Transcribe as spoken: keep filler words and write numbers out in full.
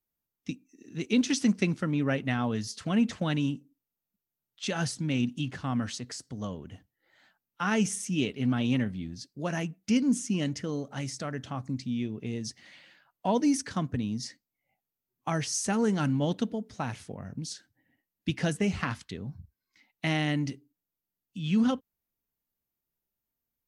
the, the interesting thing for me right now is twenty twenty just made e-commerce explode. I see it in my interviews. What I didn't see until I started talking to you is all these companies are selling on multiple platforms because they have to. And you help